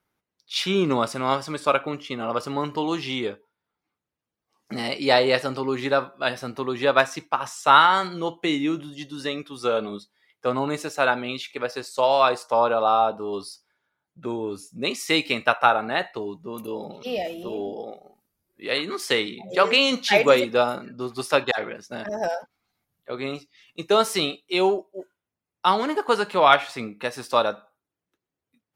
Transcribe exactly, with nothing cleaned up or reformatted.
contínua, assim, não vai ser uma história contínua, ela vai ser uma antologia. Né? E aí essa antologia, essa antologia vai se passar no período de duzentos anos. Então não necessariamente que vai ser só a história lá dos... dos nem sei quem, tataraneto? Do, do, e aí? Do, e aí não sei. De alguém antigo aí, da, dos, dos Targaryens, né? Uhum. Alguém... Então, assim, eu... A única coisa que eu acho, assim, que essa história